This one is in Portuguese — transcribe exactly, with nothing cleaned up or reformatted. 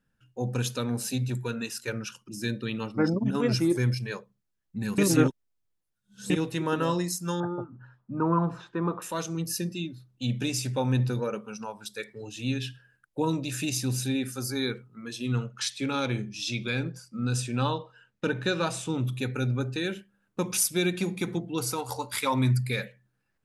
ou para estar num sítio quando nem sequer nos representam e nós nos, não nos revemos nele. nele. Sim, em última análise, não, não é um sistema que faz muito sentido. E principalmente agora com as novas tecnologias, quão difícil seria fazer, imagina, um questionário gigante, nacional, para cada assunto que é para debater, para perceber aquilo que a população realmente quer.